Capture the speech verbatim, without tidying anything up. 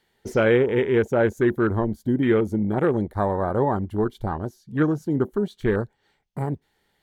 A S I Safer at Home Studios in Nederland, Colorado. I'm George Thomas. You're listening to First Chair, and